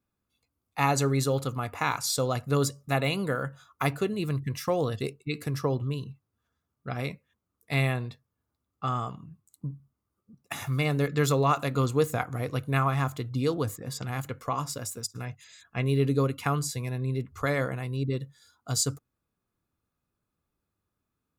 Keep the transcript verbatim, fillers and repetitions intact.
as a result of my past. So like those, that anger, I couldn't even control it. It, it controlled me. Right. And, um, man, there, there's a lot that goes with that, right? Like now I have to deal with this and I have to process this. And I, I needed to go to counseling and I needed prayer and I needed a support.